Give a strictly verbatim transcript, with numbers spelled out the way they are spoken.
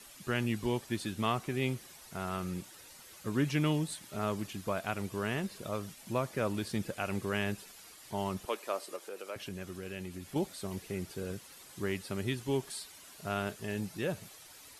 brand new book. This is Marketing um, Originals, uh, which is by Adam Grant. I like uh, listening to Adam Grant on podcasts that I've heard. I've actually never read any of his books, so I'm keen to read some of his books. Uh, and yeah,